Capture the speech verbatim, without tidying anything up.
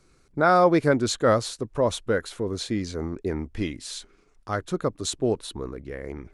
Now we can discuss the prospects for the season in peace. I took up the Sportsman again.